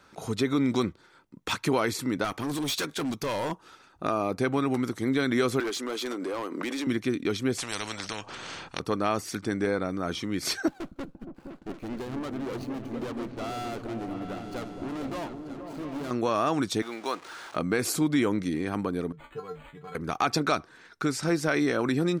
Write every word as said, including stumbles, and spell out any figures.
고재근 군 밖에 와 있습니다. 방송 시작 전부터 아, 대본을 보면서 굉장히 리허설 열심히 하시는데요. 미리 좀 이렇게 열심히 했으면 여러분들도 더 나았을 텐데라는 아쉬움이 있어요. 굉장히 한마디로 열심히 준비하고 있다 그런 얘기입니다. 자, 오늘도 승기양과 우리 재근군 아, 메소드 연기 한번 여러분 지켜봐 주시기 바랍니다. 아 잠깐 그 사이사이에 우리 현인